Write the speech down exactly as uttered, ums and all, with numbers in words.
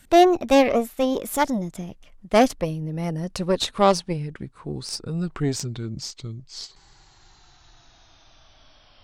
Then there is the sudden attack, that being the manner to which Crosby had recourse in the present instance.